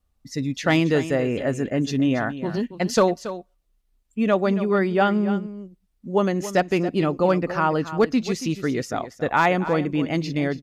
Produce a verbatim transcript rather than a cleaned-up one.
you said you trained, you trained as a as an engineer, as an engineer. Mm-hmm. and so, and so you know when you, know, you were a young, young woman, woman stepping, stepping, you know, going, you know, to, college, to college, what did you what see, did you for, yourself? for yourself? That I am going to be an engineer, engineer